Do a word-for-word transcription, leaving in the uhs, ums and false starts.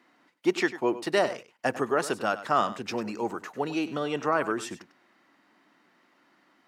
Get your quote today at Progressive dot com to join the over twenty-eight million drivers who...